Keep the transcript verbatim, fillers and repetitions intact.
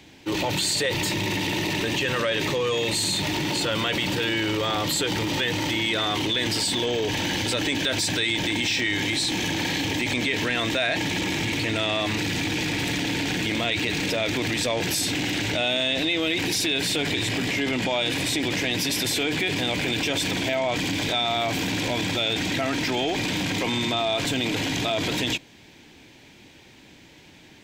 offset the generator coils, so maybe to uh, circumvent the um, Lenz's law, because I think that's the, the issue, is if you can get around that, you can um, you may get uh, good results. Uh, anyway, this circuit is driven by a single transistor circuit, and I can adjust the power uh, of the current draw from uh, turning the uh, potential